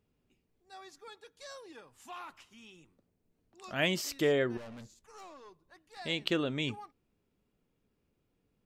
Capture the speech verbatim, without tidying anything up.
Now he's going to kill you. Fuck him. Look, I ain't scared, Roman. He ain't killing me.